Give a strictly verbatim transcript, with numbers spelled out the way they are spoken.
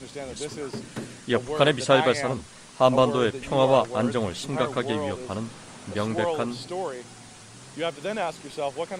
북한의 미사일 발사는 한반도의 평화와 안정을 심각하게 위협하는 명백한